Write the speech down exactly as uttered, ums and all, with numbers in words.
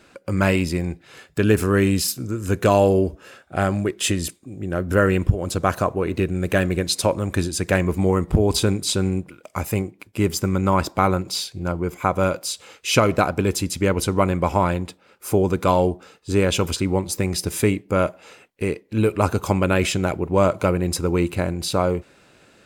amazing deliveries, the, the goal, um, which is, you know, very important to back up what he did in the game against Tottenham, because it's a game of more importance, and I think gives them a nice balance. You know, with Havertz showed that ability to be able to run in behind for the goal. Ziyech obviously wants things to feet, but it looked like a combination that would work going into the weekend. So